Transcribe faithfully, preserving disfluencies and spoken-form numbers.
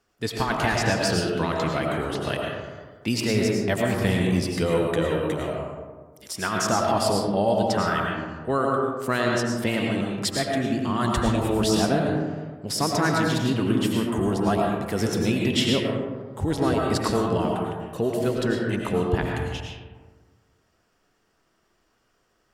This podcast episode is brought to you by Coors Light. These days, everything is go, go, go. It's nonstop hustle all the time. Work, friends, family expect you to be on twenty-four seven. Well, sometimes you just need to reach for a Coors Light because it's made to chill. Coors Light is cold lagered, cold filtered, and cold packaged.